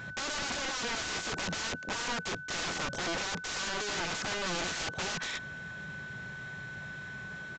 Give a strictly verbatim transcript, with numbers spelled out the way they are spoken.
ติดใจของคนรอบข้างด้วยนะช่วงนี้นะครับเพราะว่า